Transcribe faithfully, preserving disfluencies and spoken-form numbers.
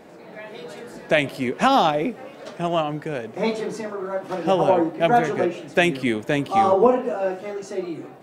Thank you. Hi. Hello, I'm good. Hey, Jim Sammer, we're right in front of you. Hello. How are you? Congratulations. I'm very good. Thank you. Thank you. Uh, what did uh, Kaylee say to you?